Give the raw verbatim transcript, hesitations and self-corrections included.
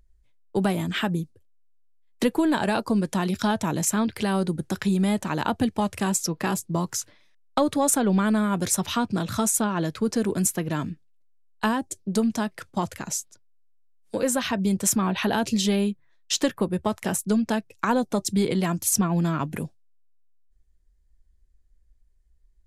وبيان حبيب. اتركوا لنا آراءكم بالتعليقات على ساوند كلاود وبالتقييمات على أبل بودكاست وكاست بوكس، أو تواصلوا معنا عبر صفحاتنا الخاصة على تويتر وإنستغرام آت دومتك بودكاست. وإذا حابين تسمعوا الحلقات الجاي اشتركوا ببودكاست دومتك على التطبيق اللي عم تسمعونا عبره.